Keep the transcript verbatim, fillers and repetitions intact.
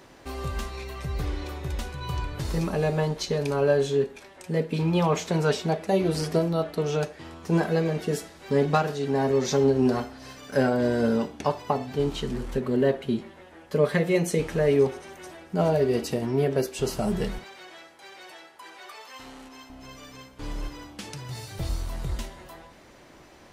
W tym elemencie należy lepiej nie oszczędzać na kleju, ze względu na to, że ten element jest najbardziej narażony na e, odpadnięcie, dlatego lepiej trochę więcej kleju, no ale wiecie, nie bez przesady.